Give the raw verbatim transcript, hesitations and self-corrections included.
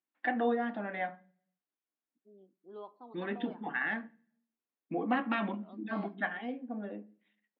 cắt đôi ra cho nó đẹp. Ừ, luộc xong rồi Rồi cắt lấy chục đôi à? quả, mỗi bát ba bốn, Ok. ba bốn trái, xong rồi